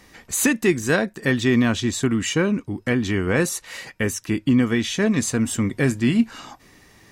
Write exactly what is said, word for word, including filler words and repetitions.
C'est exact, L G Energy Solutions ou L G E S, S K Innovation et Samsung S D I